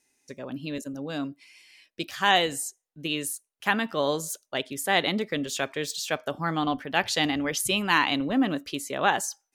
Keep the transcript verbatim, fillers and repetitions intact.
ago when he was in the womb, because these chemicals, like you said, endocrine disruptors disrupt the hormonal production. And we're seeing that in women with P C O S.